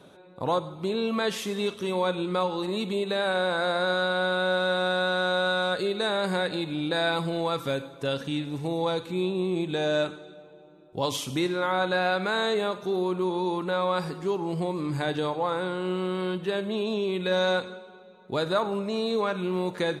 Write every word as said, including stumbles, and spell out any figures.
رب المشرق والمغرب لا إله إلا هو فاتخذه وكيلا واصبر على ما يقولون واهجرهم هجرا جميلا وذرني والمكذبين